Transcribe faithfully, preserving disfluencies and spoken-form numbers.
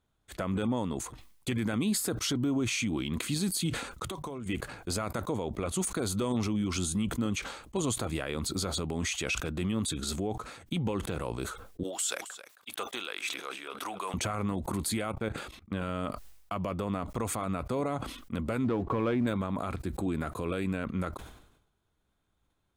Tam demonów. Kiedy na miejsce przybyły siły inkwizycji, ktokolwiek zaatakował placówkę, zdążył już zniknąć, pozostawiając za sobą ścieżkę dymiących zwłok i bolterowych łusek. I to tyle, jeśli chodzi o drugą czarną krucjatę e, Abaddona Profanatora. Będą kolejne, mam artykuły na kolejne, na